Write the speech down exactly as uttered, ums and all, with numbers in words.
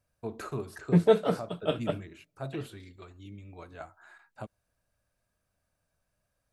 有特特它本地的美食，它就是一个移民国家。